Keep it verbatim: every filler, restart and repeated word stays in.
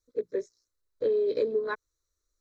que pues eh, el lugar